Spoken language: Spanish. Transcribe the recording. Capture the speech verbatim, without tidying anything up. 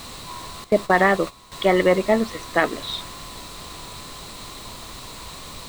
separado que alberga los establos.